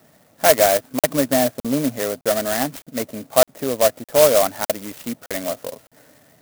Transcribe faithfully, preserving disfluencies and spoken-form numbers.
Hi guys, Michael McManus from Lumen here with Drum and Ranch, making part two of our tutorial on how to use sheet printing whistles.